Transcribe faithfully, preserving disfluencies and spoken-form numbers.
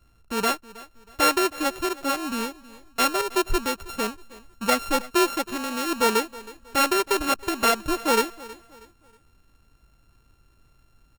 এরা তাদের চোখের কোণ দিয়ে এমন কিছু দেখছেন যা সত্যি সেখানে নেই বলে তাদেরকে ভাবতে বাধ্য করে